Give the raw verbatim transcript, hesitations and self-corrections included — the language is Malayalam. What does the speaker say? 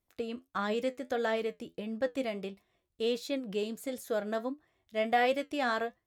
ടീം ആയിരത്തി തൊള്ളായിരത്തി എൺപത്തിരണ്ടിൽ ഏഷ്യൻ ഗെയിംസിൽ സ്വർണവും രണ്ടായിരത്തിആറ്